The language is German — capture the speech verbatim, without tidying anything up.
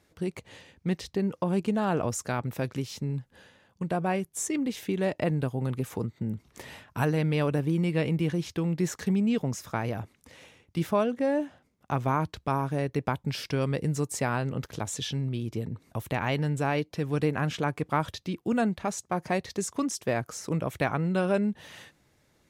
mit den Originalausgaben verglichen und dabei ziemlich viele Änderungen gefunden. Alle mehr oder weniger in die Richtung diskriminierungsfreier. Die Folge? Erwartbare Debattenstürme in sozialen und klassischen Medien. Auf der einen Seite wurde in Anschlag gebracht die Unantastbarkeit des Kunstwerks und auf der anderen